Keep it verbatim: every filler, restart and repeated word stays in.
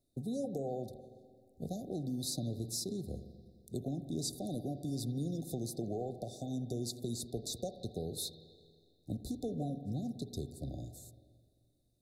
Real gold, well, that will lose some of its savor. It won't be as fun. It won't be as meaningful as the world behind those Facebook spectacles, and people won't want to take them off.